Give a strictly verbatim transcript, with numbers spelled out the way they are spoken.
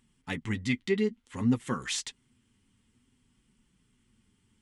I predicted it from the first.